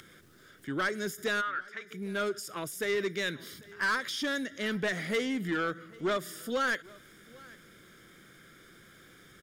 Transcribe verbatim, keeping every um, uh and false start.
If you're writing this down or taking notes, I'll say it again. Action and behavior reflect